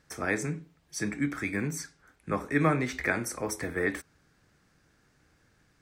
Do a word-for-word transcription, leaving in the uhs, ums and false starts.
Weisen sind übrigens noch immer nicht ganz aus der Welt